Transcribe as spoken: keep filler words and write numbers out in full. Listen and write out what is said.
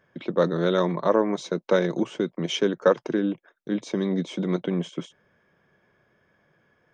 Ütleb aga veel oma arvamusse, et ta ei usu, et Michelle Carteril üldse mingit südametunnistust.